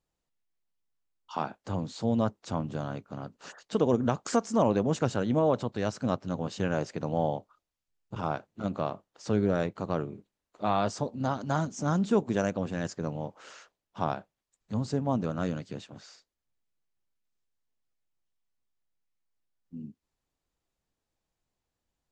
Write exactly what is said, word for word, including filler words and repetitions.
はい。多分そうなっちゃうんじゃないかな。ちょっとこれ落札なので、もしかしたら今はちょっと安くなってるのかもしれないですけども、はい。なんか、それぐらいかかる。ああ、そ、な、な、何十億じゃないかもしれないですけども、はい。よんせんまんではないような気がします。うん